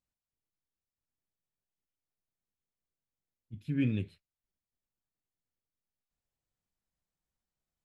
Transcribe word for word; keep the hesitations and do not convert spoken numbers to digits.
iki binlik.